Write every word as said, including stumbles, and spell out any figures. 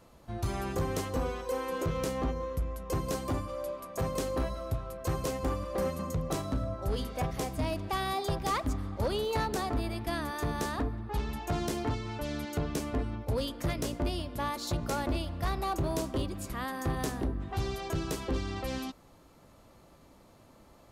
ওই দেখা যায় তাল গাছ, ওই আমাদের গা, ওইখানেতে বাস করে কানা বগির ছা।